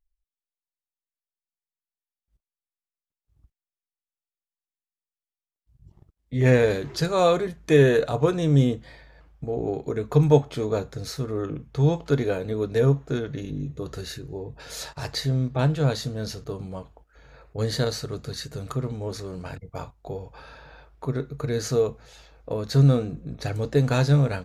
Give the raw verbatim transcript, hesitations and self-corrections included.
예, 제가 어릴 때 아버님이 뭐 우리 건복주 같은 술을 두 엎드리가 아니고 네 엎드리도 드시고 아침 반주하시면서도 막 원샷으로 드시던 그런 모습을 많이 봤고 그래, 그래서 어, 저는 잘못된 가정을 한